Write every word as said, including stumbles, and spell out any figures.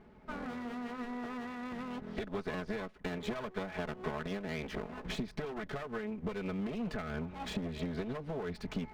It was as if Angelica had a guardian angel. She's still recovering, but in the meantime, she is using her voice to keep